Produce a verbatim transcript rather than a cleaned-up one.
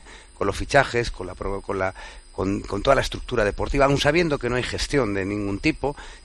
con los fichajes, con la con la con, con toda la estructura deportiva, aun sabiendo que no hay gestión de ningún tipo,